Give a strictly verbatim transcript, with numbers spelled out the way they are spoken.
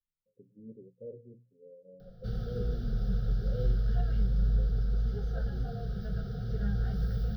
تدوير وتارجت و